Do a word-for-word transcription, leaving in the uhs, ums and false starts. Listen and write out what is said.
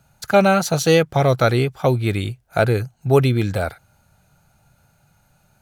खानआ सासे भारतारि फावगिरि आरो बडी बिल्डार।